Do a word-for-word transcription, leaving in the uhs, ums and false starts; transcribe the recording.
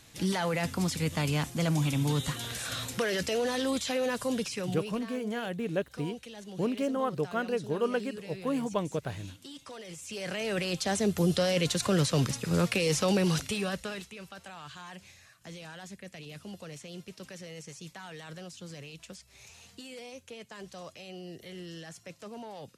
Laura como secretaria de la Mujer en Bogotá. Bueno, yo tengo una lucha y una convicción muy grande. Iña adi lakti unge noa dokan re godo lagid okoi ho bang ko tahena. Y con el cierre de brechas en punto de derechos con los hombres. Yo creo que eso me motiva todo el tiempo a trabajar, a llegar a la Secretaría como con ese ímpetu que se necesita hablar de nuestros derechos y de que tanto en el aspecto como